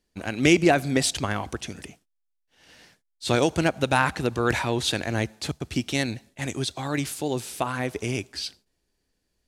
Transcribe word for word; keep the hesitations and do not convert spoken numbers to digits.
and maybe I've missed my opportunity. So I opened up the back of the birdhouse and, and I took a peek in, and it was already full of five eggs.